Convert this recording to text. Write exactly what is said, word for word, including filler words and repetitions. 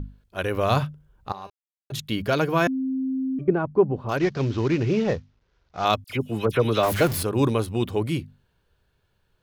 अरे वाह, आपने आज टीका लगवाया, लेकिन आपको बुखार या कमजोरी नहीं है। आपकी कुव्वत मुदाफ़ात ज़रूर मजबूत होगी।